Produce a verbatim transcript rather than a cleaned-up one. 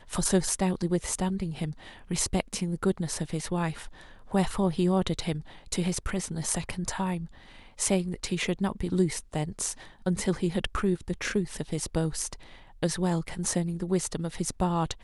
for so stoutly withstanding him, respecting the goodness of his wife. Wherefore he ordered him to his prison a second time, saying that he should not be loosed thence until he had proved the truth of his boast, as well concerning the wisdom of his bard,